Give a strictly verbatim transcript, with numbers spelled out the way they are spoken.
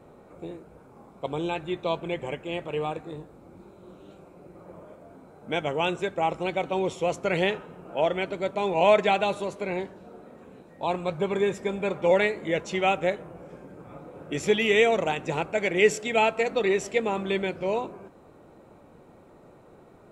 कमलनाथ जी तो अपने घर के हैं, परिवार के हैं। मैं भगवान से प्रार्थना करता हूँ वो स्वस्थ रहें, और मैं तो कहता हूँ और ज़्यादा स्वस्थ रहें और मध्य प्रदेश के अंदर दौड़ें, ये अच्छी बात है। इसलिए, और जहाँ तक रेस की बात है तो रेस के मामले में तो